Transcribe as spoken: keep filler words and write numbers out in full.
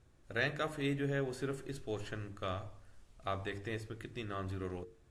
rank of ए जो है वो सिर्फ इस पोर्शन का आप देखते हैं इसमें कितनी नॉन जीरो रो